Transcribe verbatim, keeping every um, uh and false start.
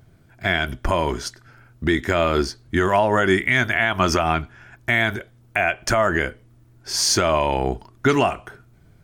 and post, because you're already in Amazon and at Target. So good luck.